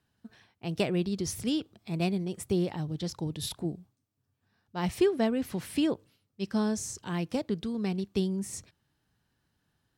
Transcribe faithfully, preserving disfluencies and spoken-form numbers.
and get ready to sleep, and then the next day I will just go to school. But I feel very fulfilled because I get to do many things.